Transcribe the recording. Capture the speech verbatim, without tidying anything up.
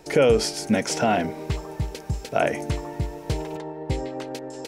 Coast next time. Bye.